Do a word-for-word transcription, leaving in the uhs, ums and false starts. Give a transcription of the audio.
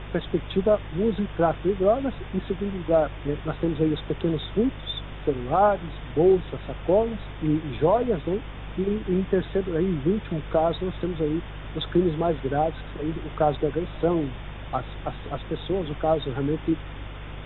perspectiva uso e trata de drogas. Em segundo lugar, né, nós temos aí os pequenos furtos, celulares, bolsas, sacolas e joias, né? E em terceiro, aí, em último caso, nós temos aí os crimes mais graves, aí, o caso de agressão, as, as, as pessoas, o caso realmente